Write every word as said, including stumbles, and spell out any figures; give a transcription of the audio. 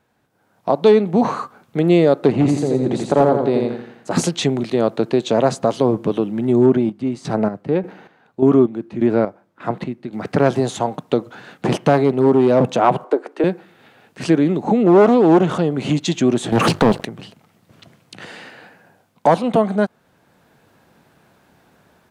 Одоо энэ бүх миний одоо хийсэн энэ ресторануудын засал чимгэлийн одоо тий шараас залуу хувь бол миний өөрийн идей санаа тий өөрөө ингээд тэрийг хамт хийдэг, материалын сонгодог, пилтагийн өөрөө явж авдаг тий. Тэгэхээр энэ хүн өөрөө өөрийнхөө юм хийж иж өөрөө сонирхолтой болд юм бэл. Голон тонгнаас